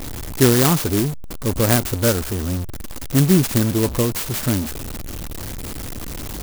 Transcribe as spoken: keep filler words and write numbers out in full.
Curiosity, or perhaps a better feeling, induced him to approach the stranger.